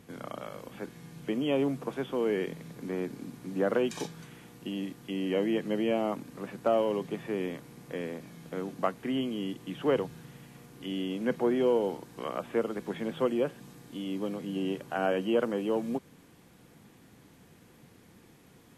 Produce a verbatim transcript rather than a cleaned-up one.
o sea, venía de un proceso de, de diarreico y, y había, me había recetado lo que es eh, eh, Bactrim y, y suero, y no he podido hacer deposiciones sólidas, y bueno, y ayer me dio muy